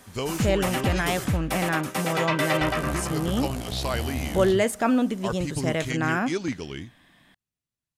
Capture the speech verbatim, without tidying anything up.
θέλουν και να έχουν ένα μωρό με νεογνωσύνη. Πολλές κάνουν τη δική τους έρευνα